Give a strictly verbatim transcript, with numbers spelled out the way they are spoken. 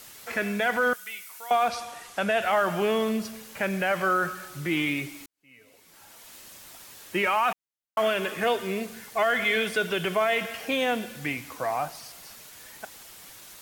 can never be crossed and that our wounds can never be healed. The author Alan Hilton argues that the divide can be crossed.